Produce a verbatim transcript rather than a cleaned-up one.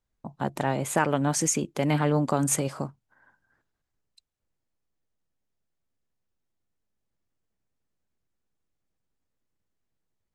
atravesarlo. No sé si tenés algún consejo.